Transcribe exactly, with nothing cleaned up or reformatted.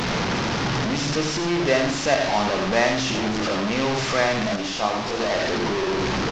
Mister C then sat on a bench with a new friend and shouted at the group.